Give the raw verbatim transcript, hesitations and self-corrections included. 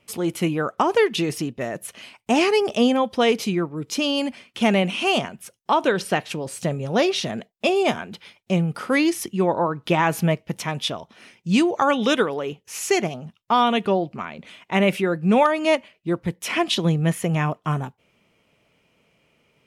to your other juicy bits, adding anal play to your routine can enhance other sexual stimulation and increase your orgasmic potential. You are literally sitting on a goldmine, and if you're ignoring it, you're potentially missing out on a